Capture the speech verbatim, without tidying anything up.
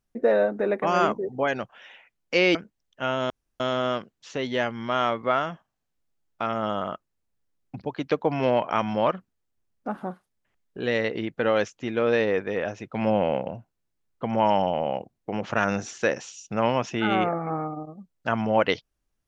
de, de la que me Ah, dices. bueno, ella ah, ah, se llamaba ah, un poquito como Amor, Ajá. le, y, pero estilo de, de así como, como, como francés, ¿no? Así, Ah, Amore.